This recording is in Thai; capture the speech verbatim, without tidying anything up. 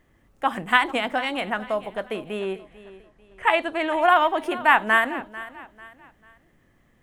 ก่อนหน้านี้เขายังเห็นทำตัวปกติดีใครจะไปรู้ล่ะว่าเขาคิดแบบนั้น